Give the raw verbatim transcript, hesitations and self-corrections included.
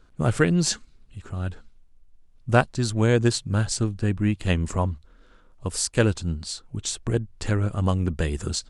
"My friends," he cried, "that is where this mass of debris came from, of skeletons which spread terror among the bathers.